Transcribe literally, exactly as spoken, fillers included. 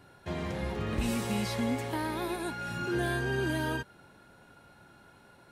一笔成他能了。